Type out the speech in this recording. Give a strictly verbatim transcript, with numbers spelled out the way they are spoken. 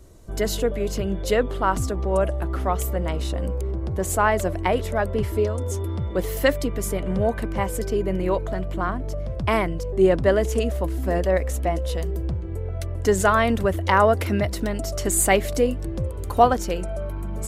distributing G I B plasterboard across the nation, the size of eight rugby fields, with fifty percent more capacity than the Auckland plant, and the ability for further expansion. Designed with our commitment to safety, quality,